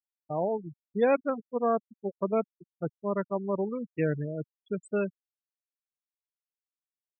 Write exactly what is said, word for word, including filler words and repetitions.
Ya oldu. Bir yerden sonra artık o kadar saçma rakamlar oluyor ki yani açıkçası